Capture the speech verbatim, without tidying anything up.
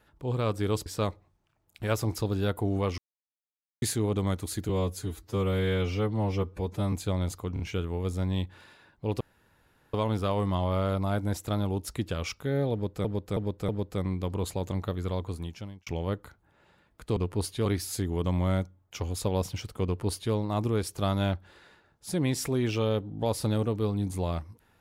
Pohrádzi, rozpí sa. Ja som chcel vedieť, ako uvažujú. Či si uvedomuje tú situáciu, v ktorej je, že môže potenciálne skončiť vo väzení. Bolo to veľmi zaujímavé. Na jednej strane ľudsky ťažké, lebo ten, lebo ten, lebo ten, lebo ten Dobroslav Trnka vyzeral ako zničený človek, kto dopustil, ktorý si uvedomuje, čoho sa vlastne všetko dopustil. Na druhej strane si myslí, že vlastne neurobil nič zlé.